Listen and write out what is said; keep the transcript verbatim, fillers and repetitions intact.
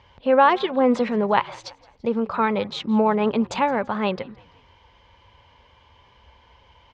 He arrived at Windsor from the west, leaving carnage, mourning, and terror behind him.